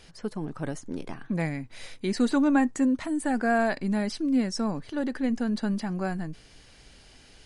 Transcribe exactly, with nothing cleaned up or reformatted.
소송을 걸었습니다. 네, 이 소송을 맡은 판사가 이날 심리에서 힐러리 클린턴 전 장관한테